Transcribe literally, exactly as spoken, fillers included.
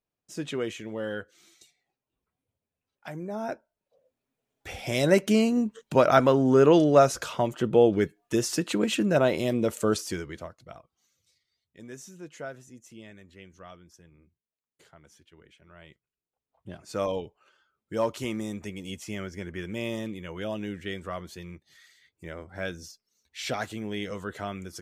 situation where I'm not panicking, but I'm a little less comfortable with this situation than I am the first two that we talked about. And this is the Travis Etienne and James Robinson kind of situation, right? Yeah. So we all came in thinking Etienne was going to be the man. You know, we all knew James Robinson, you know, has shockingly overcome this